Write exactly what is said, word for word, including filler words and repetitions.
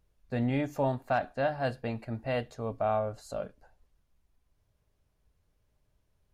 The new form factor has been compared to a bar of soap.